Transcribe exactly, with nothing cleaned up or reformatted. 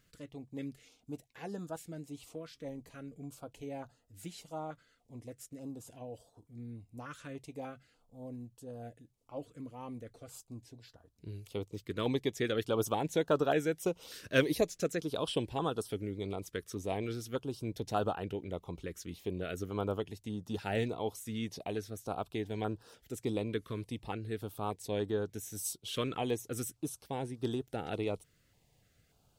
Rettung nimmt, mit allem, was man sich vorstellen kann, um Verkehr sicherer und letzten Endes auch ähm, nachhaltiger und äh, auch im Rahmen der Kosten zu gestalten. Ich habe jetzt nicht genau mitgezählt, aber ich glaube, es waren circa drei Sätze. Ähm, ich hatte tatsächlich auch schon ein paar Mal das Vergnügen, in Landsberg zu sein. Und es ist wirklich ein total beeindruckender Komplex, wie ich finde. Also wenn man da wirklich die, die Hallen auch sieht, alles, was da abgeht, wenn man auf das Gelände kommt, die Pannenhilfefahrzeuge, das ist schon alles, also es ist quasi gelebter A D A C.